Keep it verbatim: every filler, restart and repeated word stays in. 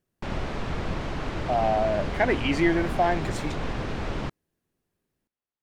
Uh, kind of easier to define because he